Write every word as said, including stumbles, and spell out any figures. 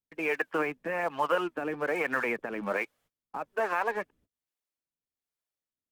எடுத்து வைத்த முதல் தலைமுறை என்னுடைய தலைமுறை. அந்த காலகட்ட